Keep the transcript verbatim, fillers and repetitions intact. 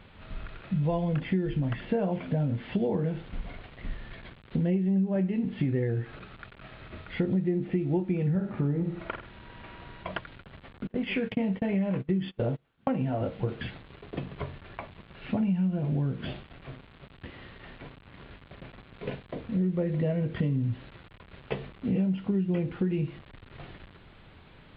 volunteers myself down in Florida. It's amazing who I didn't see there. Certainly didn't see Whoopi and her crew. But they sure can't tell you how to do stuff. Funny how that works. Funny how that works. Everybody's got an opinion. Yeah, I'm screws going pretty